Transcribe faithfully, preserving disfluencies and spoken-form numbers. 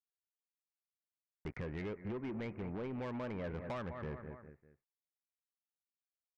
Because you're, you'll be making way more money as a pharmacist